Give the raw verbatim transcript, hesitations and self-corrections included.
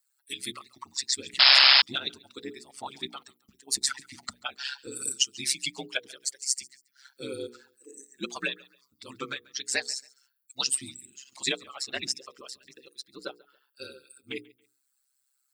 élevés par des couples homosexuels qui vont bien, et on connaît des enfants élevés par des couples hétérosexuels qui vont très mal. Euh, je défie quiconque là de faire des statistiques. Euh, le problème, dans le domaine où j'exerce, moi je suis, je me considère comme un rationaliste, enfin plus rationaliste d'ailleurs que Spinoza, euh, mais